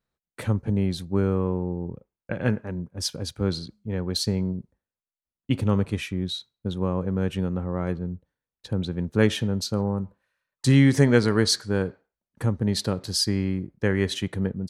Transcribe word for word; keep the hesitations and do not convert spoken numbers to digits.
companies will, and and I, s- I suppose you know we're seeing economic issues as well emerging on the horizon in terms of inflation and so on. Do you think there's a risk that companies start to see their E S G commitments